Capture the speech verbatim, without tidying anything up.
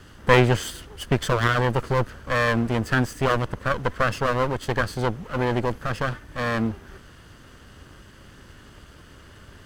they just speak so highly of the club, um, the intensity of it, the, pre the pressure of it, which I guess is a, a really good pressure. Um,